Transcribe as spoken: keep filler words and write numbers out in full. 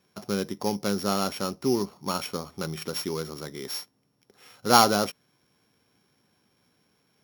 átmeneti kompenzálásán túl másra nem is lesz jó ez az egész. Ráadásul